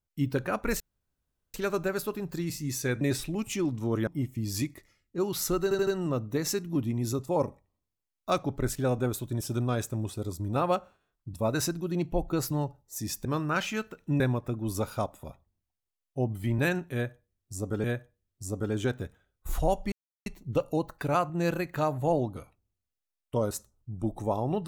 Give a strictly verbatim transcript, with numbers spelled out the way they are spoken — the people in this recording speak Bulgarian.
И така през хиляда деветстотин тридесет и седма е случил дворян и физик е осъден на десет години затвор. Ако през хиляда деветстотин и седемнадесета му се разминава, двадесет години по-късно система нашият немата го захапва. Обвинен е, забеле, забележете, в опит да открадне река Волга. Тоест, буквално